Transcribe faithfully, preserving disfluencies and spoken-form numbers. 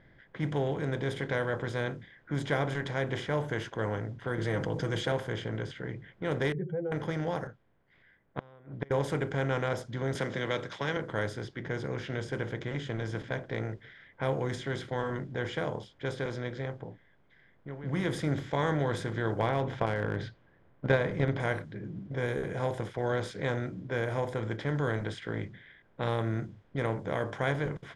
people in the district I represent whose jobs are tied to shellfish growing, for example, to the shellfish industry. You know, they depend on clean water. Um, they also depend on us doing something about the climate crisis because ocean acidification is affecting how oysters form their shells, just as an example. You know, we have seen far more severe wildfires that impact the health of forests and the health of the timber industry. Um, you know, our private